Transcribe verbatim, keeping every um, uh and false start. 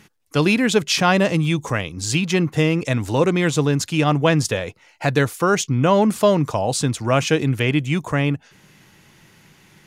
The leaders of China and Ukraine, Xi Jinping and Volodymyr Zelensky, on Wednesday had their first known phone call since Russia invaded Ukraine